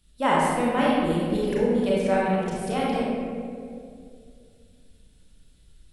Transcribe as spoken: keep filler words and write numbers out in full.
Yes, there might be if he could only get strong enough to stand it.